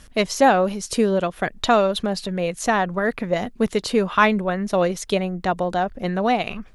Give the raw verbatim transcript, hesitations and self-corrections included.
If so, his two little front toes must have made sad work of it, with the two hind ones always getting doubled up in the way.